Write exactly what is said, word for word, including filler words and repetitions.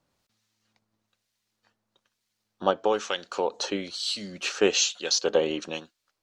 My boyfriend caught two huge fish yesterday evening.